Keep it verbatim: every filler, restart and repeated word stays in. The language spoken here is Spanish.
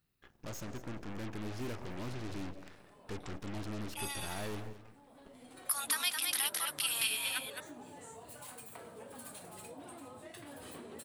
bastante contundente. No sé si la conoces o si te cuento más o menos qué trae. Contame qué trae porque